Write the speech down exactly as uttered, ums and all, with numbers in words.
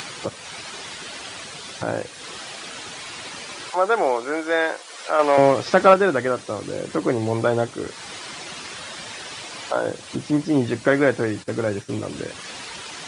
はい。まあでも全然、あの、下から出るだけだったので、特に問題なく、はい。いちにちにじゅっかいぐらいトイレ行ったぐらいで済んだんで。